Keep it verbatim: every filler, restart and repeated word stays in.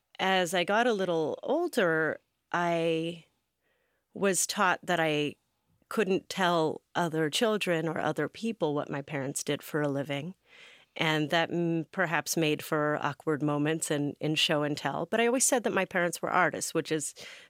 as I got a little older, I was taught that I couldn't tell other children or other people what my parents did for a living. And that m- perhaps made for awkward moments and in show and tell. But I always said that my parents were artists, which is